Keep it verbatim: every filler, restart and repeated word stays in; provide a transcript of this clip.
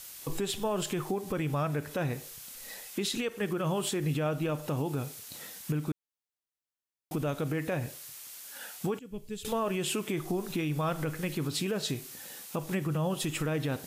بپتسمہ اور اس کے خون پر ایمان رکھتا ہے، اس لیے اپنے گناہوں سے نجات یافتہ ہوگا، بالکل خدا کا بیٹا ہے۔ وہ جو بپتسمہ اور یسوع کے خون کے ایمان رکھنے کے وسیلہ سے اپنے گناہوں سے چھڑائے جاتے ہیں